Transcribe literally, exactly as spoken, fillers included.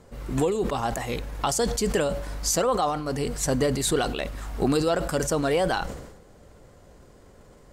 वळू पाहत आहे असं चित्र सर्व गावांमध्ये सध्या दिसू लागलंय। उमेदवार खर्च मर्यादा